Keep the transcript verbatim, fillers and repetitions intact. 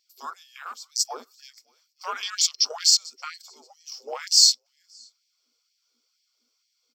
thirty years of his life, thirty years of choices, acting the way he writes.